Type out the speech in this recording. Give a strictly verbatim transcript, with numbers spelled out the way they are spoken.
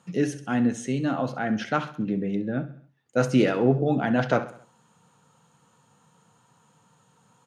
ist eine Szene aus einem Schlachtengemälde, das die Eroberung einer Stadt